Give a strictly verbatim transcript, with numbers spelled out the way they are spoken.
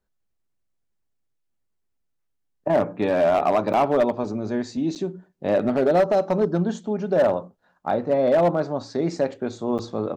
É, porque ela grava ela fazendo exercício. É, na verdade, ela tá, tá dentro do estúdio dela. Aí tem ela mais umas seis, sete pessoas